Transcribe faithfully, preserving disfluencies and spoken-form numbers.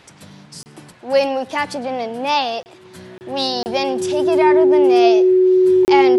When we catch it in a net, we then take it out of the net and